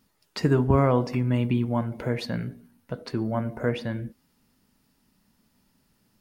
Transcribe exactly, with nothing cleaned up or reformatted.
To the world you may be one person, but to one person